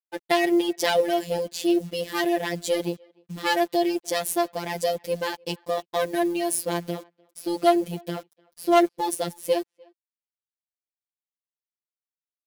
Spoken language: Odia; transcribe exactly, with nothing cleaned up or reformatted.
କଟାର୍ନି ଚାଉଳ ହେଉଛି ବିହାର ରାଜ୍ୟରେ ଭାରତରେ ଚାଷ କରାଯାଉଥିବା ଏକ ଅନନ୍ୟ ସ୍ୱାଦ ସୁଗନ୍ଧିତ ସ୍ୱଳ୍ପ ଶସ୍ୟ